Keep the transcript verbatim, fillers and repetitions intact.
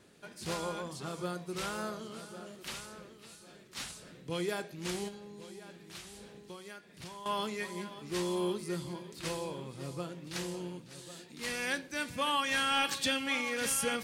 تا ابد رفت باید مون باید پای این روزه ها تا ابد مون یه دفاع یخ که میرسه